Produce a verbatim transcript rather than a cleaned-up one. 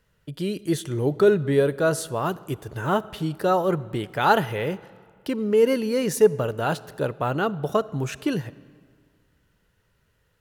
कि इस local beer का स्वाद इतना फीका और बेकार है कि मेरे लिए इसे बर्दाश्त कर पाना बहुत मुश्किल है।